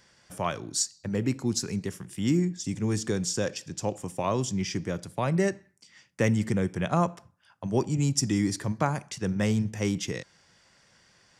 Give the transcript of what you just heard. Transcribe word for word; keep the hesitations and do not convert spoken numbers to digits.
files. It may be called something different for you, so you can always go and search at the top for files and you should be able to find it. Then you can open it up, and what you need to do is come back to the main page here.